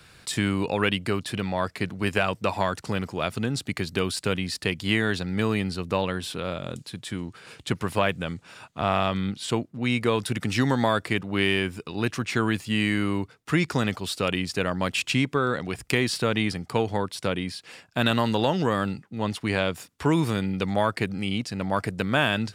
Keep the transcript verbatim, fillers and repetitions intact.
to already go to the market without the hard clinical evidence, because those studies take years and millions of dollars uh, to to to provide them. Um, so we go to the consumer market with literature review, preclinical studies that are much cheaper, and with case studies and cohort studies. And then on the long run, once we have proven the market need and the market demand,